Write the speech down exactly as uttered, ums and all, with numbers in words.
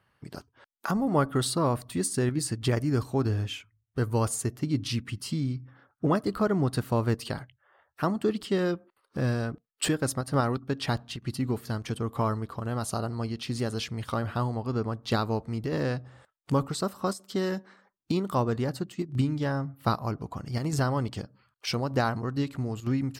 میداد. اما مایکروسافت توی سرویس جدید خودش به واسطه جی پی تی اومد یه کار متفاوت کرد. همونطوری که توی قسمت مربوط به چت جی پی تی گفتم چطور کار میکنه، مثلا ما یه چیزی ازش میخوایم همون موقع به ما جواب میده، مایکروسافت خواست که این قابلیت رو توی بینگ هم فعال بکنه. یعنی زمانی که شما در مورد یک موضوعی